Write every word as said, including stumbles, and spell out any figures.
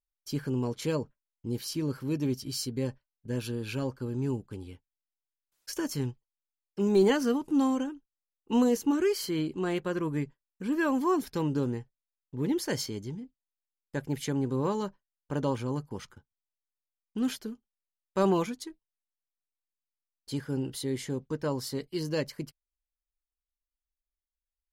Тихон молчал, не в силах выдавить из себя даже жалкого мяуканья. «Кстати, меня зовут Нора. Мы с Марысей, моей подругой, живем вон в том доме. Будем соседями». Как ни в чем не бывало, продолжала кошка. «Ну что, поможете?» Тихон все еще пытался издать хоть